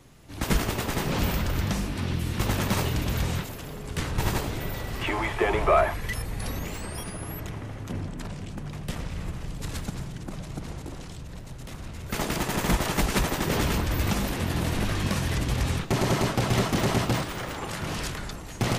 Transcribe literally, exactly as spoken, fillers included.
Huey standing by.